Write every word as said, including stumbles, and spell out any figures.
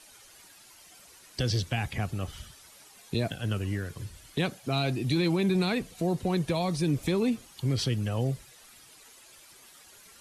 Does his back have enough? Yeah, another year in him. Yep. Uh, do they win tonight? Four-point dogs in Philly? I'm going to say no.